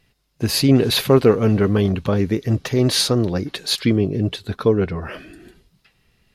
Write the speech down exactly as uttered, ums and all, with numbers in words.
The scene is further undermined by the intense sunlight streaming into the corridor.